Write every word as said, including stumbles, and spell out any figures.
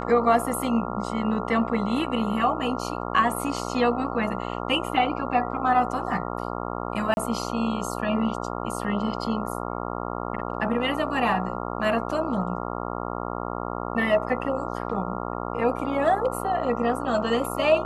Eu gosto, assim, de no tempo livre realmente assistir alguma coisa. Tem série que eu pego pra maratonar. Eu assisti Stranger, Stranger Things, a primeira temporada, maratonando. Na época que lançou. Eu criança, eu criança não, adolescente.